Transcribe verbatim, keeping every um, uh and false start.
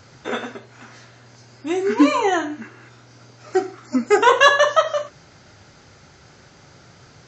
Vem,